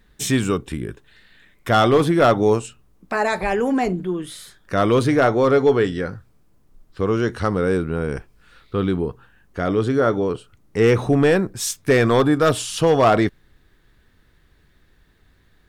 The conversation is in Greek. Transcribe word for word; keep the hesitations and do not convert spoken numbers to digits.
season ticket. Καλός ή κακός. Παρακαλούμε τους. Καλός ή κακός ρε κοπέγια. Θωρώ και κάμερα. Το λοιπόν. Καλός ή κακός. Έχουμε στενότητα σοβαρή.